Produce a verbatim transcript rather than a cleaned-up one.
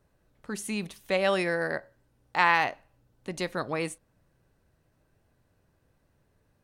perceived failure at the different ways